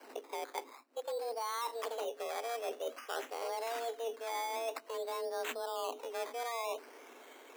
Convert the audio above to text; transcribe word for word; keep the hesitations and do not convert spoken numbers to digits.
You can do that. You can make glitter would be perfect. Glitter would be great. And then those little, those little